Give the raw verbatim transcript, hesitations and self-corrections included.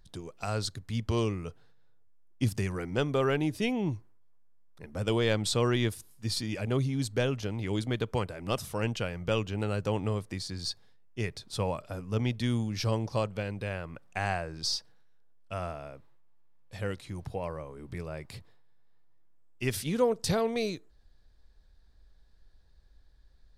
to ask people if they remember anything. And by the way, I'm sorry if this is, I know he was Belgian. He always made a point. I'm not French, I am Belgian, and I don't know if this is it. So uh, let me do Jean-Claude Van Damme as uh, Hercule Poirot. It would be like, if you don't tell me